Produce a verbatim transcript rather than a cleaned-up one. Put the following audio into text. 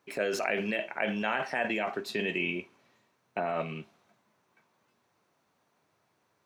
because I've ne- I've not had the opportunity. Um,